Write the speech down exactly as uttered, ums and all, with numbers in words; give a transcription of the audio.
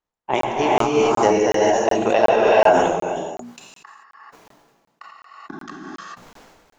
Ein Thema der aktueller Behörden.